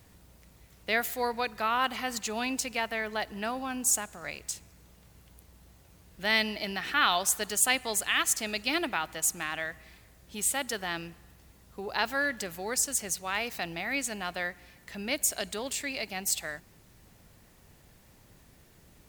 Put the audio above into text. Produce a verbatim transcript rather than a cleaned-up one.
Therefore, what God has joined together, let no one separate." Then in the house, the disciples asked him again about this matter. He said to them, "Whoever divorces his wife and marries another commits adultery against her.